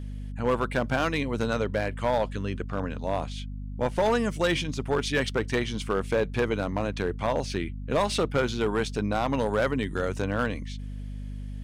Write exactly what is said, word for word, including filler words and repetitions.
However, compounding it with another bad call can lead to permanent loss. While falling inflation supports the expectations for a Fed pivot on monetary policy, it also poses a risk to nominal revenue growth and earnings.